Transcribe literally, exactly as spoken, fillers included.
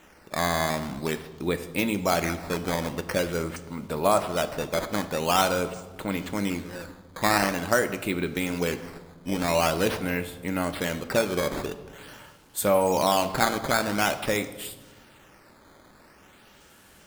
um, with with anybody for going because of the losses I took. I spent a lot of twenty twenty crying and hurt, to keep it a being, with, you know, our listeners, you know what I'm saying, because of that shit. So, um, kind of trying to not take